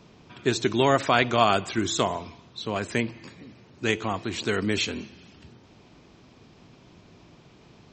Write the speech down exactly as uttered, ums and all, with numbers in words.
is to glorify God through song. So I think they accomplished their mission.